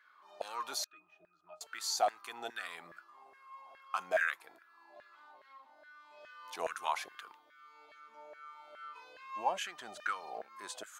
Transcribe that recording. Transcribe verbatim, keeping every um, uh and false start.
All distinctions must be sunk in the name American. George Washington. Washington's goal is to